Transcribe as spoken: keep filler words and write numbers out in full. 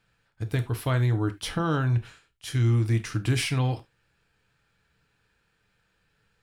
I think we're finding a return to the traditional